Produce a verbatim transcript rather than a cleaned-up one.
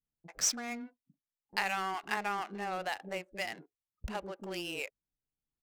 next spring. I don't I don't know that they've been publicly